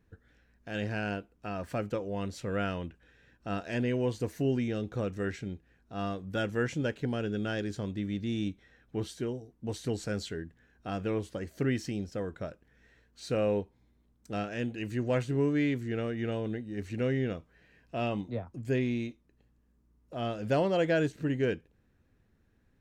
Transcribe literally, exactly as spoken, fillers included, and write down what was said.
and it had uh, five point one surround, uh, and it was the fully uncut version. Uh, that version that came out in the nineties on D V D was still was still censored. Uh, there was like three scenes that were cut. So, uh, and if you watch the movie, if you know, you know, if you know, you know. Um, yeah. The uh, that one that I got is pretty good.